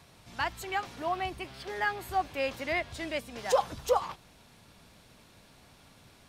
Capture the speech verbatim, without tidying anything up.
맞춤형 로맨틱 신랑 수업 데이트를 준비했습니다. 쫙! 쫙!